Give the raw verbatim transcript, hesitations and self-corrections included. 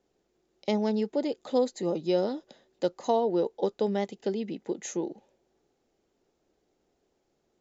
and when you put it close to your ear the call will automatically be put through